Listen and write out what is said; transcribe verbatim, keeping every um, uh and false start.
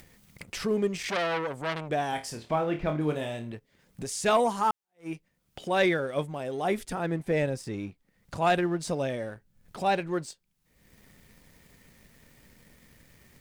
Truman Show of running backs has finally come to an end. The sell-high player of my lifetime in fantasy, Clyde Edwards-Helaire. Clyde Edwards...